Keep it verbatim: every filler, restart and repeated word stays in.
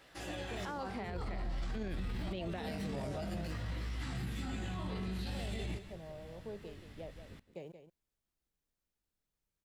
OK OK， 嗯，明白。可能会给给给。